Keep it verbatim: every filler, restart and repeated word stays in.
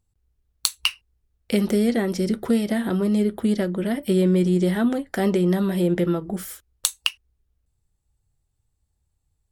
Ente y'erangi erikwera hamwe n'erikwiragura eyemereire hamwe kandi eine amahembe magufu.